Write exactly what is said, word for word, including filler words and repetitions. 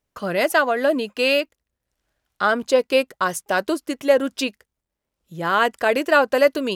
खरेंच आवडलो न्ही केक? आमचे केक आसतातूच तितले रुचीक. याद काडीत रावतले तुमी.